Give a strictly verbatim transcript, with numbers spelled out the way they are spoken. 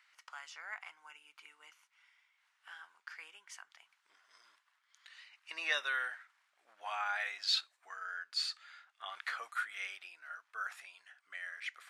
with pleasure, and what do you do with um, creating something. Mm-hmm. Any other wise words on co-creating or birthing marriage before